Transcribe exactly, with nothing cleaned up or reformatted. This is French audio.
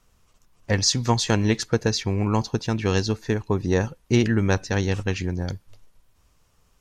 Elle subventionne l'exploitation, l'entretien du réseau ferroviaire et le matériel régional.